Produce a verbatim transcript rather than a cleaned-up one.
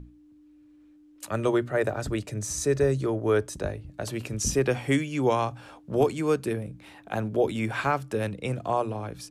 And Lord, we pray that as we consider your word today, as we consider who you are, what you are doing, and what you have done in our lives,